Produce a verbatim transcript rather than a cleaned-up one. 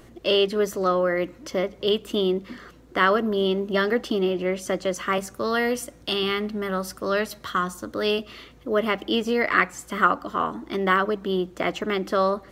age was lowered to eighteen, that would mean younger teenagers such as high schoolers and middle schoolers possibly would have easier access to alcohol, and that would be detrimental